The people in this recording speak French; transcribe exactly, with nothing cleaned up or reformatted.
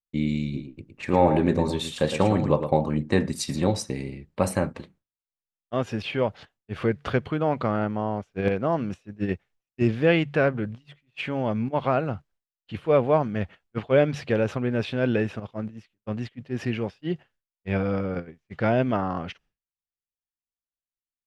Et tu vois, on le met dans une situation où il doit prendre une telle décision, c'est pas simple. Hein, c'est sûr. Il faut être très prudent quand même, hein. C'est, non, mais c'est des, des véritables discussions euh, morales qu'il faut avoir. Mais le problème, c'est qu'à l'Assemblée nationale, là, ils sont en train de dis- d'en discuter ces jours-ci. Et euh, c'est quand même un,